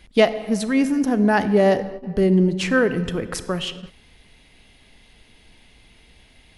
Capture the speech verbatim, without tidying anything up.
Yet his reasons have not yet been matured into expression.